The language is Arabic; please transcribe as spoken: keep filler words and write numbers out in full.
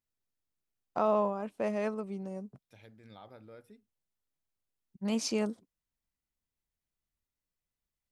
اه عارفاها، يلا بينا يلا. تحبي نلعبها دلوقتي؟ ماشي يلا.